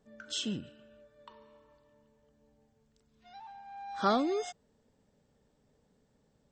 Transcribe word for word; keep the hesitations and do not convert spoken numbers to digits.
去。横